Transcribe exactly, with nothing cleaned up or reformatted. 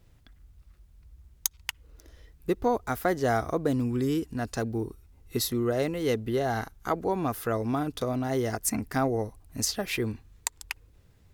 Bepɔ Afagya a ɔbɛn wuli na tabo esuraeɛ no yɛ bea a aboɔ ma fraumantoɔ no ayɛ atenka wɔ nsrahwɛ mu.